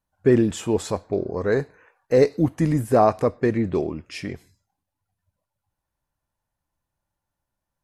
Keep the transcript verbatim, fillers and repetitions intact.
per il suo sapore, è utilizzata per i dolci.